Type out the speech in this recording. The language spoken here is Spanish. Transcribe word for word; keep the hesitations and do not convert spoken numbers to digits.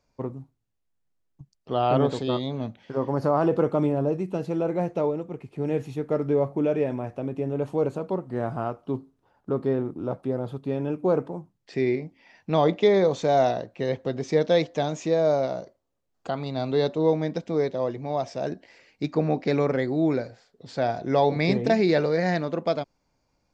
Porque pues me Claro, toca, sí, man. me toca comenzar a bajarle, pero caminar las distancias largas está bueno porque es que es un ejercicio cardiovascular y además está metiéndole fuerza porque, ajá, tú, lo que las piernas sostienen el cuerpo. Sí. No, y que, o sea, que después de cierta distancia caminando ya tú aumentas tu metabolismo basal y como que lo regulas. O sea, lo Ok, aumentas y ya lo dejas en otro patamar.